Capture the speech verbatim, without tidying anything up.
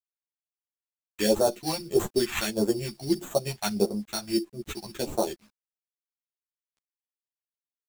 Der Saturn ist durch seine Ringe gut von den anderen Planeten zu unterscheiden.